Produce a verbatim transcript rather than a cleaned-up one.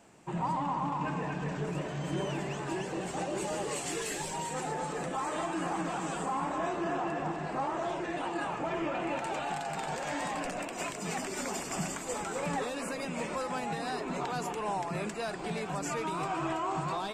ஏழு செகண்ட் முப்பது point Niklas புரம் எம்ஜிஆர் கிளி ஃபர்ஸ்ட் ரைடிங்